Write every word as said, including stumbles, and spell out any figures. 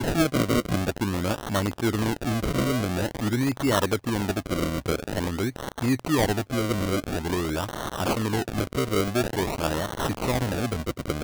ദേശീയപാത അമ്പത്തിമൂന്ന് മണിക്കൂറിന് ഇൻസുലിൽ നിന്ന് ഇരുന്നൂറ്റി അറുപത്തിയൊൻപത് കിലോമീറ്റർ അല്ലെങ്കിൽ നൂറ്റി അറുപത്തിയേഴ് മൈൽ അകലെയുള്ള അസമിലെ മറ്റ് റെയിൽവേ സ്റ്റേഷനായ സിസാറുമായി ബന്ധപ്പെട്ടുണ്ട്.